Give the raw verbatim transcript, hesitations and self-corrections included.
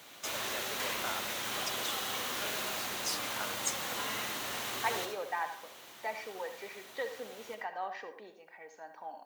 他也有大腿，但是我就是这次明显感到手臂已经开始酸痛了。